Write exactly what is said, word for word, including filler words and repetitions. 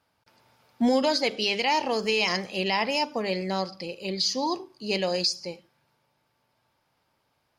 Muros de piedra rodean el área por el norte, el sur y el oeste.